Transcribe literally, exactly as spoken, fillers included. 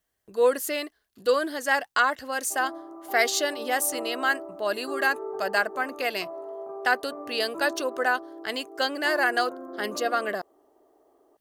गोडसेन दोन हजार आठ वर्सा फॅशन ह्या सिनेमांत बॉलिवूडांत पदार्पण केलें, तातूंत प्रियंका चोपडा आनी कंगना रानौत हांचे वांगडा.